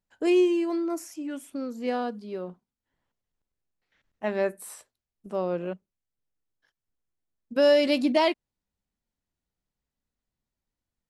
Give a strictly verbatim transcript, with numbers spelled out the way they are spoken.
Ay onu nasıl yiyorsunuz ya diyor. Evet. Doğru. Böyle gider